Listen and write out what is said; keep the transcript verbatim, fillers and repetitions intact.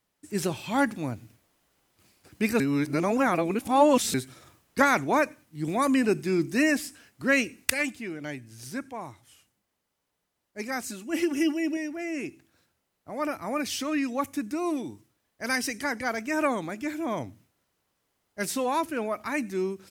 is a hard one. Because no way, I don't want to follow this. God, what? You want me to do this? Great, thank you. And I zip off. And God says, wait, wait, wait, wait, wait. I want to I want to show you what to do. And I say, God, God, I get them. I get them. And so often what I do